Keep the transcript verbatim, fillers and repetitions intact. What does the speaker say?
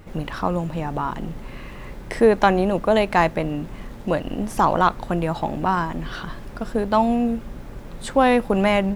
เหมือนเข้าโรงพยาบาลคือตอนนี้หนูก็เลยกลายเป็นเหมือนเสาหลักคนเดียวของบ้านค่ะก็คือต้องช่วยคุณแม่